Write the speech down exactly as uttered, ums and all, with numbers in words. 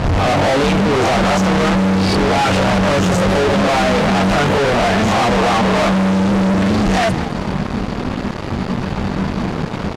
Uh, Ollie, who is our customer, who actually purchased a building by uh, Temple and Model Round.